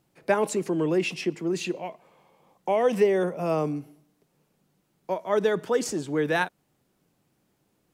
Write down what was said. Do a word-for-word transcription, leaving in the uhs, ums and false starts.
bouncing from relationship to relationship. Are, are there um, are, are there places where that